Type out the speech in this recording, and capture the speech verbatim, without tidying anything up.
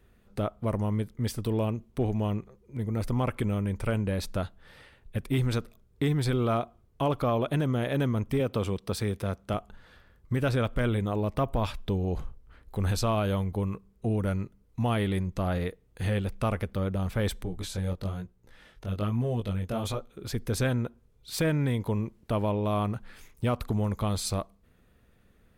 Että varmaan mistä tullaan puhumaan niin kuin näistä markkinoinnin trendeistä, että ihmiset, ihmisillä alkaa olla enemmän ja enemmän tietoisuutta siitä, että mitä siellä pellin alla tapahtuu, kun he saa jonkun uuden mailin tai heille targetoidaan Facebookissa jotain tai jotain muuta, niin tämä on sitten sen, sen niin kuin tavallaan jatkumon kanssa